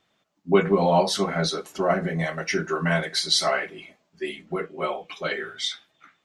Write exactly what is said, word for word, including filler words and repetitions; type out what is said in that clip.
Whitwell also has a thriving amateur dramatic society, the Whitwell Players.